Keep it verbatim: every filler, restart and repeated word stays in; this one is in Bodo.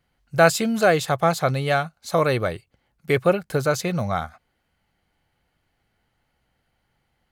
दासिम जाय साफा सानैया सावरायबाय बेफोर थोजासे नङा।